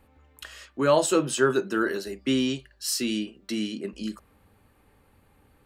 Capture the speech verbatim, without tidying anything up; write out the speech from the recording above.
We also observe that there is a B, C, D, and E